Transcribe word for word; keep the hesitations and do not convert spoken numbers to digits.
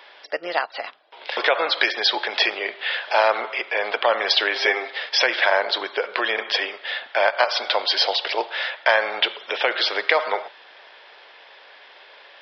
zbytný ráce. The government's business will continue, um, and the Prime Minister is in safe hands with a brilliant team uh, at St Thomas's Hospital, and the focus of the government